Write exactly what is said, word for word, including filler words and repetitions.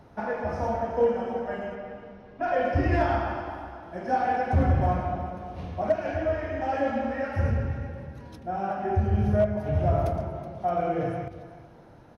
ade pasa o ko na ko pe na e dia e ja e ko ba ade e ko ni na yo ni ya na ye ti ni fe ko hallelujah